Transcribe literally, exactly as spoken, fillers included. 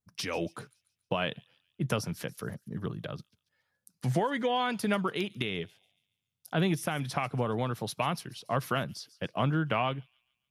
joke, but it doesn't fit for him. It really doesn't. Before we go on to number eight, Dave, I think it's time to talk about our wonderful sponsors, our friends at Underdog